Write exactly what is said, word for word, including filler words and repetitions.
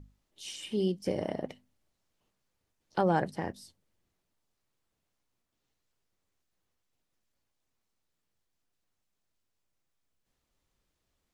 She did. A lot of times.